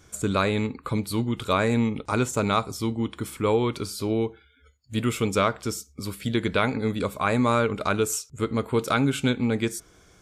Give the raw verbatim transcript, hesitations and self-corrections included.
Die Line kommt so gut rein, alles danach ist so gut geflowt, ist so, wie du schon sagtest, so viele Gedanken irgendwie auf einmal und alles wird mal kurz angeschnitten, dann geht's